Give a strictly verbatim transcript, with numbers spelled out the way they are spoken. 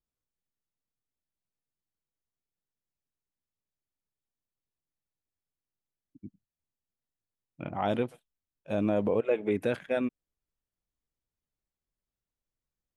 عارف، انا بقول لك بيتخن.